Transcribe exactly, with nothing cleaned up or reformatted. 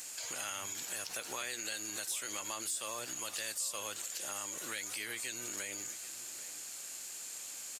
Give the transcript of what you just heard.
um, out that way, and then that's through my mum's side. My dad's side um, ran Girrigan, ran